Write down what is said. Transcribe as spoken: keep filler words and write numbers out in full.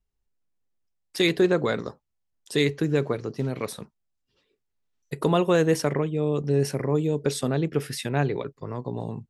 Sí, estoy de acuerdo. Sí, estoy de acuerdo, tienes razón. Es como algo de desarrollo, de desarrollo personal y profesional igual, po, ¿no? Como